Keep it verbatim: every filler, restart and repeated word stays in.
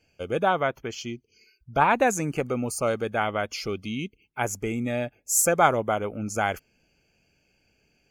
مصاحبه دعوت بشید. بعد از اینکه به مصاحبه دعوت شدید از بین سه برابر اون ظرف